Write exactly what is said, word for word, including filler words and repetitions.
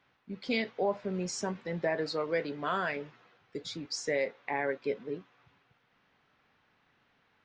"You can't offer me something that is already mine," the chief said arrogantly.